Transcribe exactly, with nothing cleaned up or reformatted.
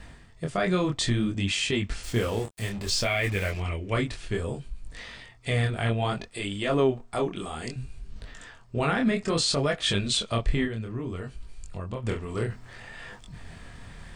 If I go to the shape fill and decide that I want a white fill and I want a yellow outline, when I make those selections up here in the ruler or above the ruler,